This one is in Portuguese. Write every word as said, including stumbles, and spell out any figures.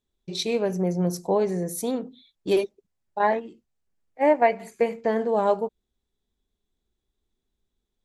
as mesmas coisas assim, e aí vai, é, vai despertando algo